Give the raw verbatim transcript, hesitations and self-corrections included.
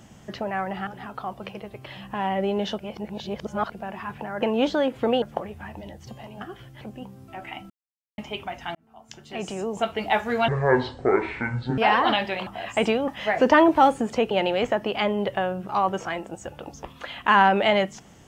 to an hour and a half, and how complicated it, uh, the initial case was not about a half an hour. And usually for me, forty-five minutes, depending on half, could be. Okay. I take my tongue and pulse, which is I do. something everyone has questions about yeah, when I'm doing this. I do. Right. So tongue and pulse is taking anyways at the end of all the signs and symptoms. Um, and it's